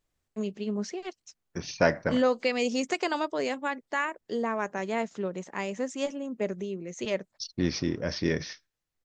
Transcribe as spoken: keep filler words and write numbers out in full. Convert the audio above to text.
mi primo, ¿cierto? Exactamente. Lo que me dijiste que no me podía faltar, la batalla de flores. A ese sí es la imperdible, ¿cierto? Sí, sí, así es.